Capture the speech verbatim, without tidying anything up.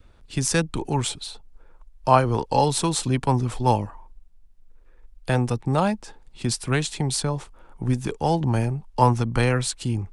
He said to Ursus, "I will also sleep on the floor." And at night he stretched himself with the old man on the bear skin.